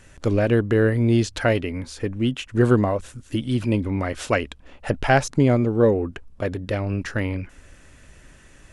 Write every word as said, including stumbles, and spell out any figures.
The letter bearing these tidings had reached Rivermouth the evening of my flight, had passed me on the road by the down train.